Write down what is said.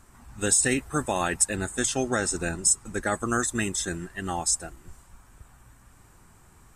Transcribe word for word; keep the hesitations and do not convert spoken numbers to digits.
The state provides an official residence, the Governor's Mansion in Austin.